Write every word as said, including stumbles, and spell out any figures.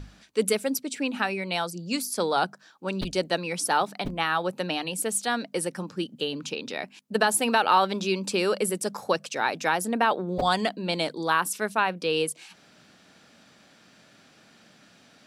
The difference between how your nails used to look when you did them yourself and now with the Mani system is a complete game changer. The best thing about Olive and June too is it's a quick dry. Dries in about one minute, lasts for five days.